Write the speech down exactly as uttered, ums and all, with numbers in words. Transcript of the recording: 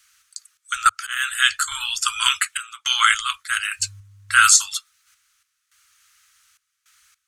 When the pan had cooled, the monk and the boy looked at it, dazzled.